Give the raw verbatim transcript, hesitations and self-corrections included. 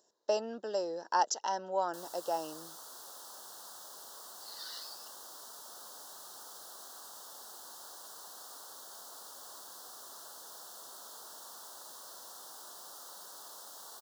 Ben Blue at M one again.